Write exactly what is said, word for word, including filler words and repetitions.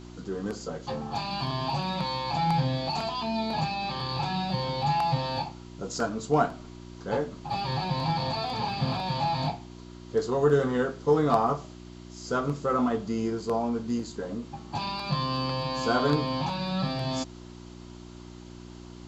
Doing this section. That's sentence one. Okay? Okay, so what we're doing here, pulling off, seventh fret on my D, this is all on the D string. Seven,